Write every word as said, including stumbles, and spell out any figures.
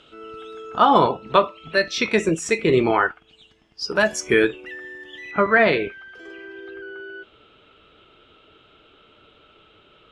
Oh, but that chick isn't sick anymore. So that's good. Hooray!